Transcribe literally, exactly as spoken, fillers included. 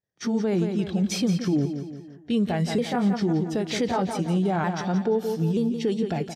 诸位一同庆祝，并感谢上主在赤道几内亚传播福音这一百